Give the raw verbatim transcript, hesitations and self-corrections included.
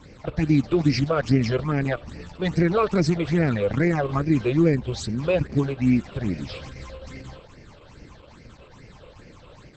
Martedì dodici maggio in Germania, mentre nell'altra semifinale Real Madrid e Juventus mercoledì tredici.